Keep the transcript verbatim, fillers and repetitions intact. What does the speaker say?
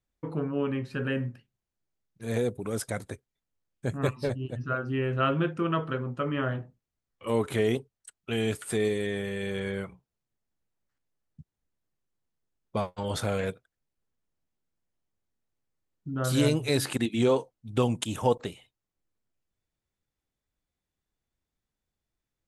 común, excelente. Eh, puro descarte. Así es, así es. Hazme tú una pregunta mía, a ver. Ok. Este, vamos a ver. Dale, ¿Quién dale. escribió Don Quijote?